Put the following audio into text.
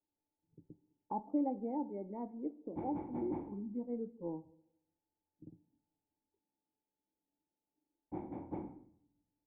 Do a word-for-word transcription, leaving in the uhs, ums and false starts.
Après la guerre, des navires sont renfloués pour libérer le port.